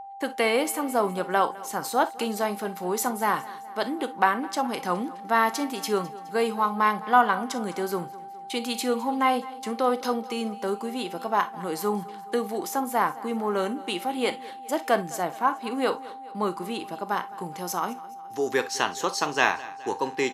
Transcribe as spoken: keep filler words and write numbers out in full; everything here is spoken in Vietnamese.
Thực tế, xăng dầu nhập lậu, sản xuất, kinh doanh phân phối xăng giả vẫn được bán trong hệ thống và trên thị trường, gây hoang mang, lo lắng cho người tiêu dùng. Chuyện thị trường hôm nay, chúng tôi thông tin tới quý vị và các bạn nội dung từ vụ xăng giả quy mô lớn bị phát hiện rất cần giải pháp hữu hiệu. Mời quý vị và các bạn cùng theo dõi. Vụ việc sản xuất xăng giả của công ty